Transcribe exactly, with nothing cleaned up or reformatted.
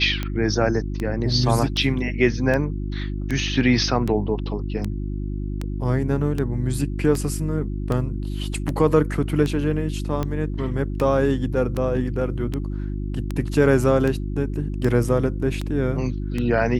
rezalet yani. Müzik... Sanatçıyım diye gezinen bir sürü insan doldu ortalık yani. Aynen öyle. Bu müzik piyasasını ben hiç bu kadar kötüleşeceğini hiç tahmin etmiyorum. Hep daha iyi gider, daha iyi gider diyorduk. Gittikçe rezaletleşti, rezaletleşti ya. Yani